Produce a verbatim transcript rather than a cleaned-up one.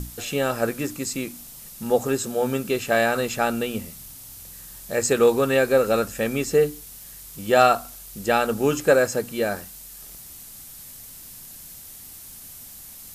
फहाशियाँ हरगिज़ किसी मुखलिस मोमिन के शायान शान नहीं हैं। ऐसे लोगों ने अगर गलत फहमी से या जानबूझकर ऐसा किया है